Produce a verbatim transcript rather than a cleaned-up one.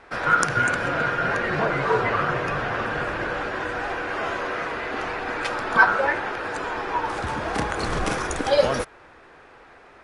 Popcorn?